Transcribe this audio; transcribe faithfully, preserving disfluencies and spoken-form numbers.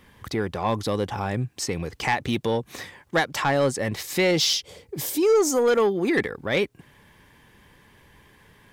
to your dogs all the time. Same with cat people. Reptiles and fish feels a little weirder, right?